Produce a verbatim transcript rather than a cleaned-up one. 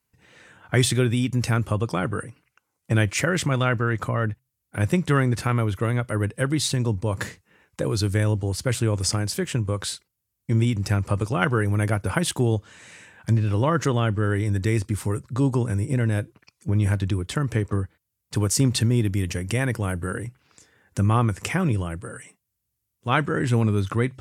I used to go to the Eatontown Public Library, and I cherished my library card. I think during the time I was growing up, I read every single book that was available, especially all the science fiction books, in the Eatontown Public Library. When I got to high school, I needed a larger library in the days before Google and the internet, when you had to do a term paper to what seemed to me to be a gigantic library, the Monmouth County Library. Libraries are one of those great